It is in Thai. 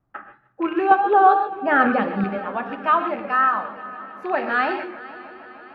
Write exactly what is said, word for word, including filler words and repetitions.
กูเลือกเลิกงามอย่างดีเลยนะวันที่เก้าเดือนเก้าสวยไหม